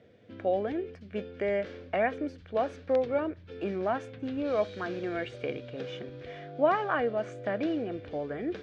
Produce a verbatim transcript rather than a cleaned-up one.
Poland with the Erasmus Plus program in last year of my university education. While I was studying in Poland,